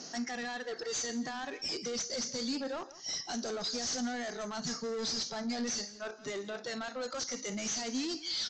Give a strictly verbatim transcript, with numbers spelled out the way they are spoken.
a encargar de presentar este, este libro, Antología Sonora de Romances Judíos Españoles del norte de Marruecos, que tenéis allí.